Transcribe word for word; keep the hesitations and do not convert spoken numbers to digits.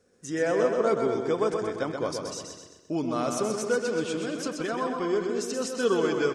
Дело прогулка в открытом космосе. У нас он, кстати, начинается прямо на поверхности астероидов.